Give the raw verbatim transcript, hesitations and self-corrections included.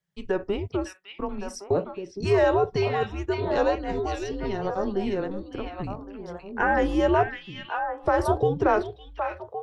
vida bem promissora e ela tem a vida, ela é nerdzinha, ela lê, ela é muito tranquila. Aí ela faz um contrato.